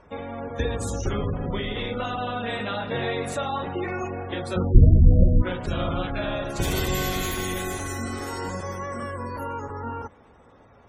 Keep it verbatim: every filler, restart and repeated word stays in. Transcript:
This truth we learn in our days of youth gives us eternity.